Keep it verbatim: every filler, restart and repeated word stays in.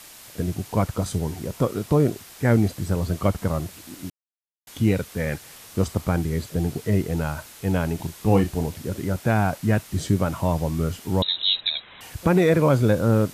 niin kuin katkaisuun. Ja to, toi käynnisti sellaisen katkeran kierteen, josta bändi ei sitten niin kuin, ei enää, enää niin kuin toipunut. Ja, ja tämä jätti syvän haavan myös rock. Bändin erilaisille äh,